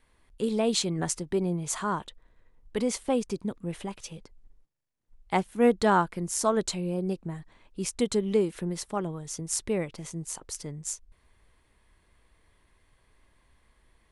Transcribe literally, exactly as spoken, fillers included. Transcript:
Elation must have been in his heart, but his face did not reflect it. As for a dark and solitary enigma, he stood aloof from his followers in spirit as in substance.